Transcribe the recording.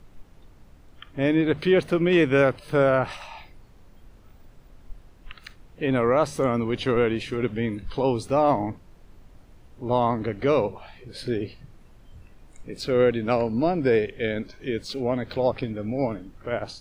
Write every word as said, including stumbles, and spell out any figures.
And it appeared to me that uh, in a restaurant which already should have been closed down long ago, you see, it's already now Monday and it's one o'clock in the morning, past